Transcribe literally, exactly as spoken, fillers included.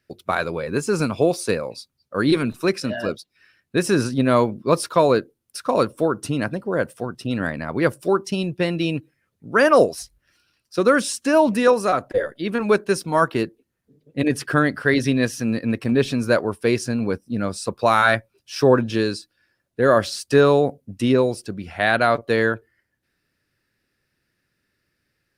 by the way. This isn't wholesales or even flicks and yeah. flips. This is, you know, let's call it, let's call it fourteen. I think we're at fourteen right now. We have fourteen pending rentals. So there's still deals out there, even with this market in its current craziness and in the conditions that we're facing with, you know, supply shortages. There are still deals to be had out there.